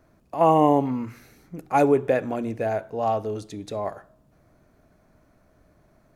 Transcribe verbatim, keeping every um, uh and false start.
Um, I would bet money that a lot of those dudes are.